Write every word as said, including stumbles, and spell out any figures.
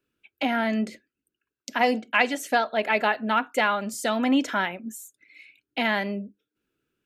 And I I just felt like I got knocked down so many times. And